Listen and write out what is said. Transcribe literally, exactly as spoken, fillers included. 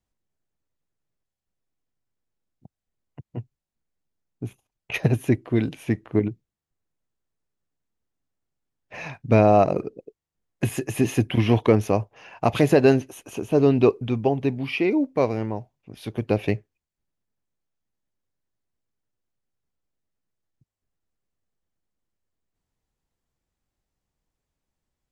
C'est cool, c'est cool. Bah, c'est c'est- c'est toujours comme ça. Après, ça donne, ça, ça donne de, de bons débouchés ou pas vraiment, ce que tu as fait?